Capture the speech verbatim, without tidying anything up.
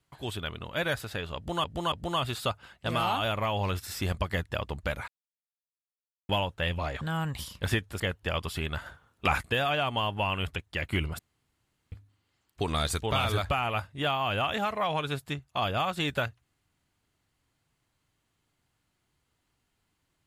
joku siinä minun edessä seisoo puna, puna, punaisissa ja Joo. mä ajan rauhallisesti siihen pakettiauton perään. Valot ei vaihu. No niin. Ja sitten pakettiauto siinä lähtee ajamaan vaan yhtäkkiä kylmästi. Punaiset, Punaiset päällä. päällä. Ja ajaa ihan rauhallisesti. Ajaa siitä.